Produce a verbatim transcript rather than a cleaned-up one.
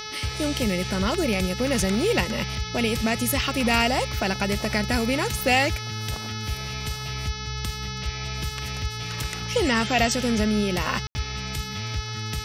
يمكن للتناظر أن يكون جميلاً، ولإثبات صحة ذلك فلقد ابتكرته بنفسك. إنها فراشة جميلة.